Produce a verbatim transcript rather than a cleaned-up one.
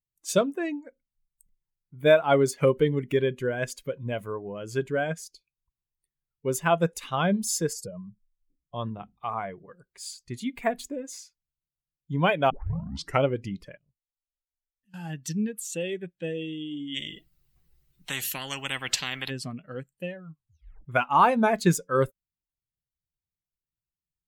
something that I was hoping would get addressed but never was addressed was how the time system on the eye works. Did you catch this? You might not. It's kind of a detail. Uh, didn't it say that they they follow whatever time it is on Earth there? The eye matches Earth.